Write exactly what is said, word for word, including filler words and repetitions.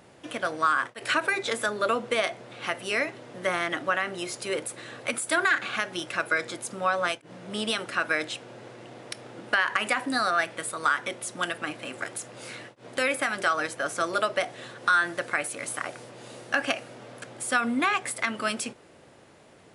I like it a lot. The coverage is a little bit heavier than what I'm used to. It's, it's still not heavy coverage, it's more like medium coverage, but I definitely like this a lot. It's one of my favorites. thirty-seven dollars though, so a little bit on the pricier side. Okay, so next I'm going to